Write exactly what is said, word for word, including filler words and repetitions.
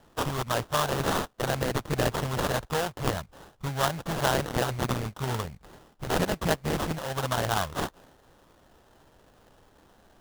Two of my five, and I made a connection with Seth Goldcamp, who runs Design Air Heating and Cooling. He sent a technician over to my house.